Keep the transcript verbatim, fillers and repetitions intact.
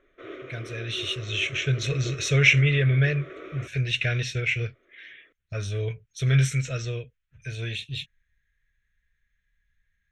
Ganz ehrlich, ich, also ich, ich finde so, so Social Media im Moment finde ich gar nicht social. Also zumindestens, also, also ich, ich